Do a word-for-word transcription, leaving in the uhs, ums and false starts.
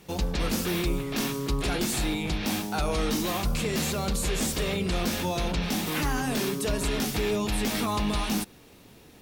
We're free, can't you see? Our luck is unsustainable. How does it feel to come on?